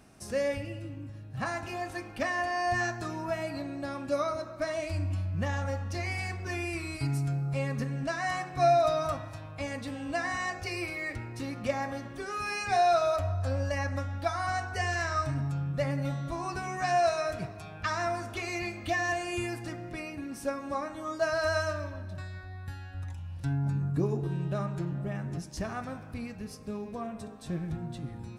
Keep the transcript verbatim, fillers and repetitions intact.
Say, I guess I kinda love the way you numbed all the pain. Now the day bleeds into nightfall, and you're not here to get me through it all. I let my guard down, then you pulled the rug. I was getting kinda used to being someone you loved. I'm going underground this time. I feel there's no one to turn to.